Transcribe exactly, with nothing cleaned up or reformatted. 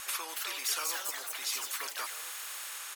fue utilizado como prisión flotante.